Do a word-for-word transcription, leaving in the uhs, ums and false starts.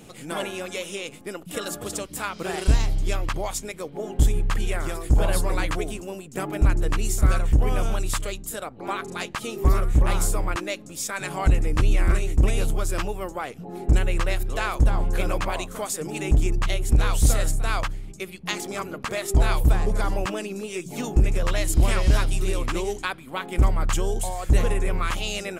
No. Money on your head, then them killers push your top back. Young boss nigga, woo to you peons. Better run like Ricky when we dumping out the Nissan. Bring the money straight to the block like King Von. Ice on my neck be shining harder than neon. Niggas wasn't moving right, now they left out. Ain't nobody crossing me, they getting X'd out, chest out. If you ask me, I'm the best out. Who got more money, me or you? Nigga, let's count. Cocky little dude, I be rocking all my jewels. Put it in my hand and